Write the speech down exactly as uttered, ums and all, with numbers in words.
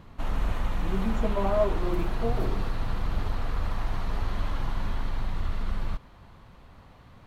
Maybe tomorrow it will be cold.